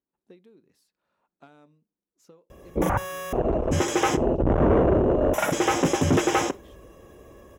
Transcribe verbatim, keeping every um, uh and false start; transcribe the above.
they do this. Um, so if